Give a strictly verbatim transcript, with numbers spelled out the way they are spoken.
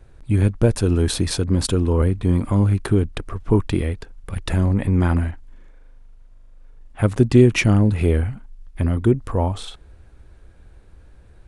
"You had better, Lucy," said Mister Lorry, doing all he could to propitiate by tone and manner. "Have the dear child here, and our good Pross."